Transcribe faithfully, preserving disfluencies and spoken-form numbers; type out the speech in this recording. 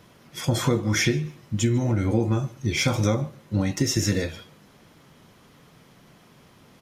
François Boucher, Dumont le Romain et Chardin ont été ses élèves.